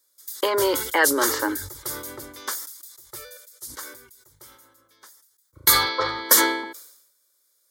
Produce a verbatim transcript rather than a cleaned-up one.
Amy Edmondson.